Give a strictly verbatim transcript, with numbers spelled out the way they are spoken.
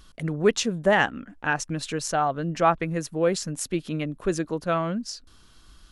"And which of them?" asked Mister Salvin, dropping his voice and speaking in quizzical tones.